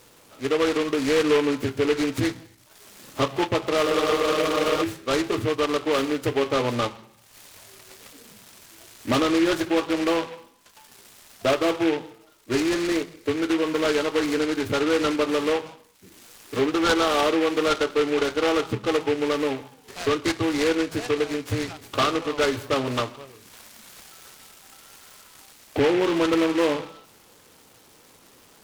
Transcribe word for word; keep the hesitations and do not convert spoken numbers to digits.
ఇరవై రెండు ఏలో నుంచి తొలగించి హక్కు పత్రాలను రైతు సోదరులకు అందించబోతా ఉన్నాం. మన నియోజకవర్గంలో దాదాపు వెయ్యిన్ని తొమ్మిది వందల ఎనభై ఎనిమిది సర్వే నంబర్లలో రెండు వేల ఆరు వందల డెబ్బై మూడు ఎకరాల చుక్కల భూములను ట్వంటీ టూ ఏ నుంచి తొలగించి కానుకగా ఇస్తా ఉన్నాం. కోవూరు మండలంలో